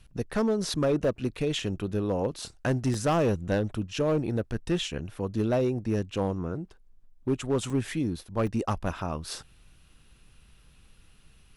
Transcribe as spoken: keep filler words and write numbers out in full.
The Commons made application to the Lords and desired them to join in a petition for delaying the adjournment, which was refused by the Upper House.